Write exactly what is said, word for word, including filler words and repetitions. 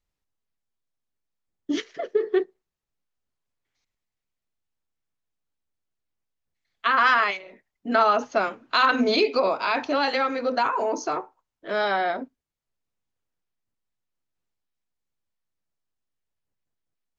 Ai, nossa, amigo? Aquilo ali é o amigo da onça. Ah,